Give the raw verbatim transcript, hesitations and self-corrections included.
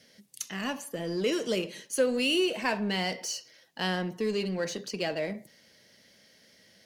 Absolutely. So we have met um, through leading worship together.